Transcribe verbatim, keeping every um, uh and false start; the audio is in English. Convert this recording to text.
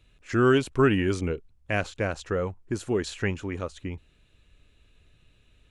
Sure is pretty, isn't it? Asked Astro, his voice strangely husky.